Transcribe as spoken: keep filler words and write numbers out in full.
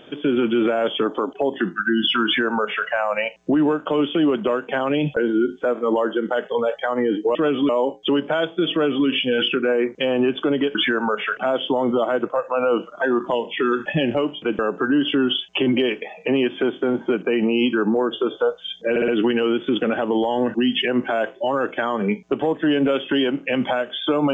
This is a disaster for poultry producers here in Mercer County. We work closely with Darke County, as it's having a large impact on that county as well. So we passed this resolution yesterday, and it's going to get here in Mercer, passed along to the Ohio Department of Agriculture in hopes that our producers can get any assistance that they need or more assistance. And as we know, this is going to have a long reach impact on our county. The poultry industry impacts so many